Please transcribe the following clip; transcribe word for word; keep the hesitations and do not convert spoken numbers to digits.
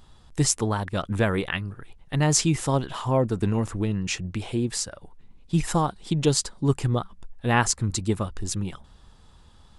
This the lad got very angry, and as he thought it hard that the North Wind should behave so, he thought he'd just look him up and ask him to give up his meal.